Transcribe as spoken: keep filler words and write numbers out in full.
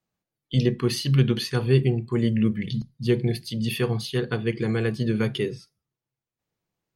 Il est possible d'observer une polyglobulie, diagnostic différentiel avec la maladie de Vaquez.